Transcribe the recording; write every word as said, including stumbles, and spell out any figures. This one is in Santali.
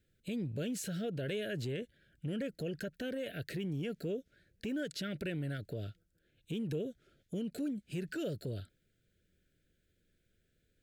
ᱤᱧ ᱵᱟᱹᱧ ᱥᱟᱦᱟᱣ ᱫᱟᱲᱮᱭᱟᱜᱼᱟ ᱡᱮ ᱱᱚᱸᱰᱮ ᱠᱳᱞᱠᱟᱛᱟ ᱨᱮ ᱟᱹᱠᱷᱨᱤᱧᱤᱭᱟᱹ ᱠᱚ ᱛᱤᱱᱟᱹᱜ ᱪᱟᱯ ᱨᱮ ᱢᱮᱱᱟᱜ ᱠᱚᱣᱟ ᱾ ᱤᱧ ᱫᱚ ᱩᱱᱠᱩᱧ ᱦᱤᱨᱠᱟᱹ ᱟᱠᱚᱣᱟ ᱾